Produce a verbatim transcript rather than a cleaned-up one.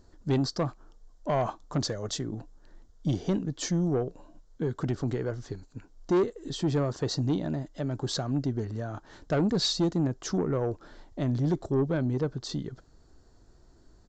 Venstre og konservative. I hen ved tyve år øh, kunne det fungere, i hvert fald femten. Det synes jeg var fascinerende, at man kunne samle de vælgere. Der er ingen, der siger, at det er naturlov af en lille gruppe af midterpartier